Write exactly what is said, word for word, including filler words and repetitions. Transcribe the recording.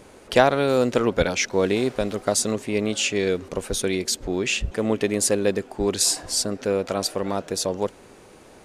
Chiar întreruperea școlii, pentru ca să nu fie nici profesorii expuși, că multe din sălile de curs sunt transformate sau vor